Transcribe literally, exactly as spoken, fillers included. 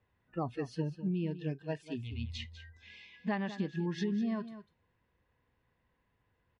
profesor Miodrag Vasiljević. Današnje druženje od